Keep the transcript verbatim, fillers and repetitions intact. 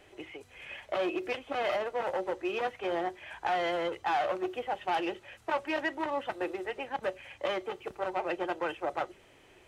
Ε, υπήρχε έργο οδοποιίας και ε, ε, οδικής ασφάλειας, τα οποία δεν μπορούσαμε εμείς, δεν είχαμε ε, τέτοιο πρόγραμμα για να μπορέσουμε να πάμε.